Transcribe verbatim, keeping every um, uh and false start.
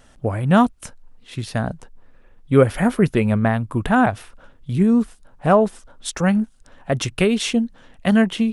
"Why not?" she said. "You have everything a man could have. Youth, health, strength, education, energy,